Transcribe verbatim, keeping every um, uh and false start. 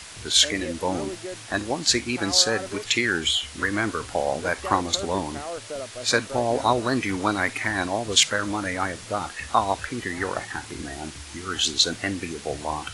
the skin and bone. And once he even said with tears, "Remember, Paul, that promised loan." Said Paul, "I'll lend you when I can all the spare money I have got. Ah, Peter, you're a happy man. Yours is an enviable lot."